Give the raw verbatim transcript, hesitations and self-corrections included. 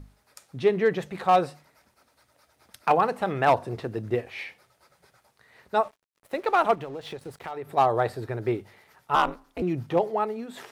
ginger just because I want it to melt into the dish. Now, think about how delicious this cauliflower rice is going to be. Um, and you don't want to use